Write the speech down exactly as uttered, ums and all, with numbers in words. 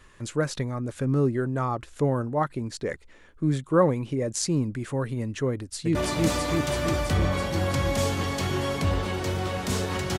resting on the familiar knobbed thorn walking stick, whose growing he had seen before he enjoyed its use.